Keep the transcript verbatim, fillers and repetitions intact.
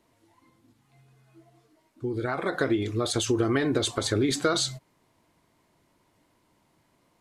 Podrà requerir l'assessorament d'especialistes